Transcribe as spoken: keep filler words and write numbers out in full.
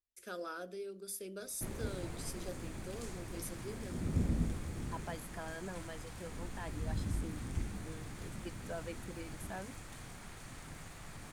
Escalada e eu gostei bastante. Você já tentou alguma vez na vida? Rapaz, escalada não, mas eu tenho vontade. Eu acho assim, um espírito aventureiro, sabe?